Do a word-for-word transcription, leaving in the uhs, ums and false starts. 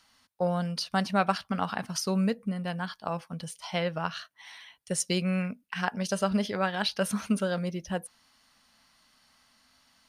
Und manchmal wacht man auch einfach so mitten in der Nacht auf und ist hellwach. Deswegen hat mich das auch nicht überrascht, dass unsere Meditation